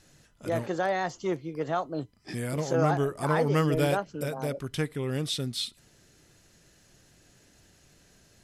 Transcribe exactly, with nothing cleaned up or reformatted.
Yeah, because I, I asked you if you could help me. Yeah, I don't so remember. I, I don't I remember that that, that particular instance.